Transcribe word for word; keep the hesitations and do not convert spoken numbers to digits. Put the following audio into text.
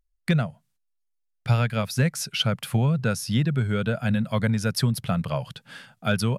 Genau. Paragraph sechs schreibt vor, dass jede Behörde einen Organisationsplan braucht, also